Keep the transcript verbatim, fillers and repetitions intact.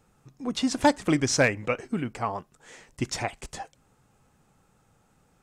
which is effectively the same, but Hulu can't detect